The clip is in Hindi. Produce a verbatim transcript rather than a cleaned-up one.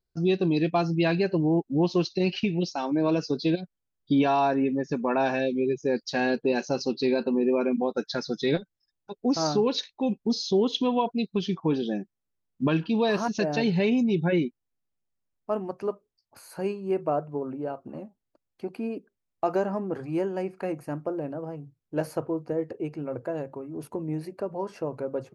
भी है तो मेरे पास भी आ गया, तो वो वो सोचते हैं कि वो सामने वाला सोचेगा कि यार ये मेरे से बड़ा है, मेरे से अच्छा है, तो ऐसा सोचेगा तो मेरे बारे में बहुत अच्छा सोचेगा। तो उस हाँ सोच को, उस सोच में वो अपनी खुशी खोज रहे हैं, बल्कि वो हाँ ऐसी सच्चाई यार। है ही नहीं भाई। और मतलब सही ये बात बोली आपने, क्योंकि अगर हम रियल लाइफ का एग्जांपल लेना भाई, लेट्स सपोज दैट एक लड़का है कोई, उसको म्यूजिक का बहुत शौक है